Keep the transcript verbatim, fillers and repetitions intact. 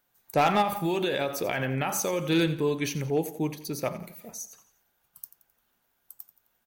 Danach wurde er zu einem nassau-dillenburgischen Hofgut zusammengefasst.